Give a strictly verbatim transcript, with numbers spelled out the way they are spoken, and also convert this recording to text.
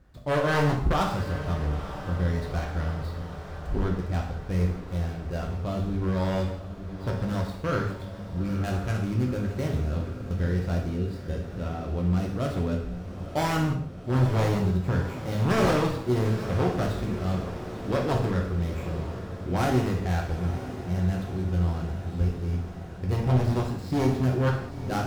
are all in the process of coming from various backgrounds toward the Catholic faith, and uh, because we were all something else first, we have kind of a unique understanding of the various ideas that uh, one might wrestle with on one's way into the church. And one of those is the whole question of what was the Reformation, why did it happen, and that's what we've been on lately. Again, come visit us at c h network dot